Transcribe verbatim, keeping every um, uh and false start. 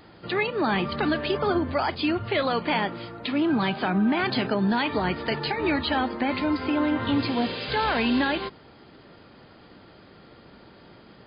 Dream lights from the people who brought you Pillow Pets. Dream lights are magical night lights that turn your child's bedroom ceiling into a starry night.